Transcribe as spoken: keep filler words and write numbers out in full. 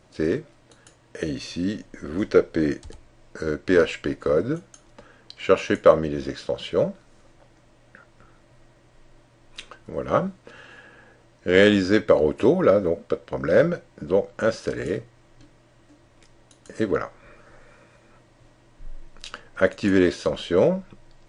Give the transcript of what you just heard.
Et ici, vous tapez euh, P H P code, cherchez parmi les extensions. Voilà. Réalisé par auto, là, donc pas de problème. Donc installer. Et voilà. Activez l'extension.